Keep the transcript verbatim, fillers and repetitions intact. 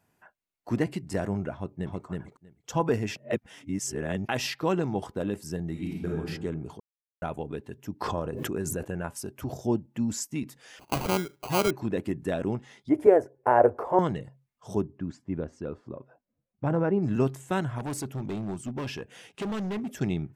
کودک درون رهات نمی‌کنه تا بهش ایسرن اشکال مختلف زندگی به مشکل میخوره. روابط، تو کار، تو عزت نفس، تو خود دوستیت. اصلا کار کودک درون یکی از ارکان خود دوستی و سلف لاو. بنابراین لطفاً حواستون به این موضوع باشه که ما نمیتونیم